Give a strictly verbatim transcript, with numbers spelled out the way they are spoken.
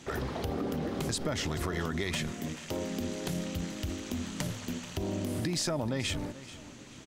especially for irrigation. Desalination